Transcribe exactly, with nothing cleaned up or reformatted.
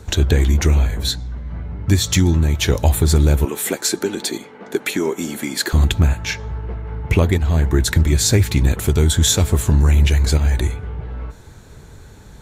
to daily drives. This dual nature offers a level of flexibility that pure E Vs can't match. Plug-in hybrids can be a safety net for those who suffer from range anxiety.